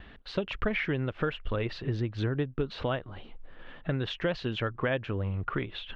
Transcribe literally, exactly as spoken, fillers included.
Such pressure in the first place is exerted but slightly, and the stresses are gradually increased.